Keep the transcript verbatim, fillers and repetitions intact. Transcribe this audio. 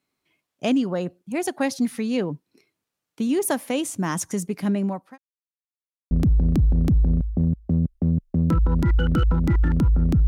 Anyway, here's a question for you. The use of face masks is becoming more prevalent.